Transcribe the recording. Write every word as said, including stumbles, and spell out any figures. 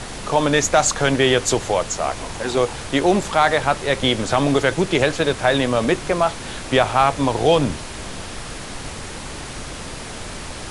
gekommen ist, das können wir jetzt sofort sagen. Also die Umfrage hat ergeben, es haben ungefähr gut die Hälfte der Teilnehmer mitgemacht, wir haben rund